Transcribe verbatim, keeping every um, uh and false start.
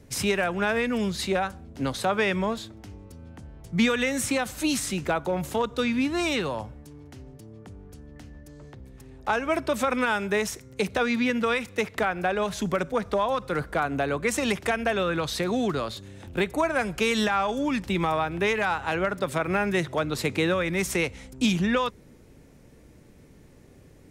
Si era una denuncia, no sabemos. Violencia física con foto y video. Alberto Fernández está viviendo este escándalo superpuesto a otro escándalo, que es el escándalo de los seguros. ¿Recuerdan que la última bandera, Alberto Fernández, cuando se quedó en ese islote